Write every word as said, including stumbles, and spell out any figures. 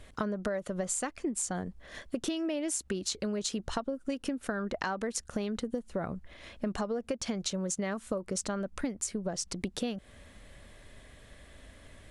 On the birth of a second son, the king made a speech in which he publicly confirmed Albert's claim to the throne, and public attention was now focused on the prince who was to be king.